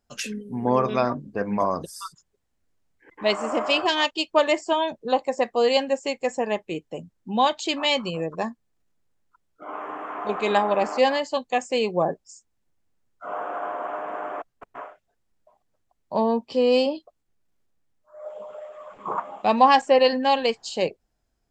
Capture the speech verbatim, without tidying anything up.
More than the months. Si se fijan aquí, ¿cuáles son los que se podrían decir que se repiten? Much y many, ¿verdad? Porque las oraciones son casi iguales. Ok. Vamos a hacer el knowledge check.